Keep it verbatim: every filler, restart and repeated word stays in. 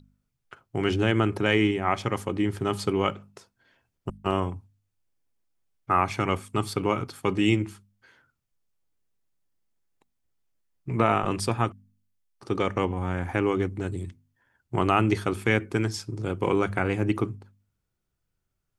ومش دايما تلاقي عشرة فاضيين في نفس الوقت. اه، عشرة في نفس الوقت فاضيين. لا، أنصحك تجربها، هي حلوة جدا يعني. وأنا عندي خلفية التنس اللي بقولك عليها دي، كنت